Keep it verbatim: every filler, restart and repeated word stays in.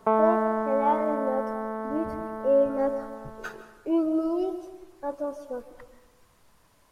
quel est notre but et notre unique intention.